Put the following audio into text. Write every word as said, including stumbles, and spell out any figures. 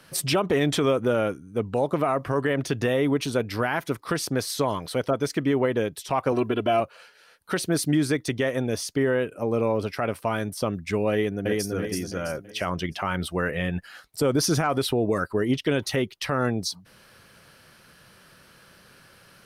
Let's jump into the, the the bulk of our program today, which is a draft of Christmas songs. So I thought this could be a way to, to talk a little bit about Christmas music, to get in the spirit a little, to try to find some joy in the midst of these uh, challenging times we're in. So this is how this will work. We're each going to take turns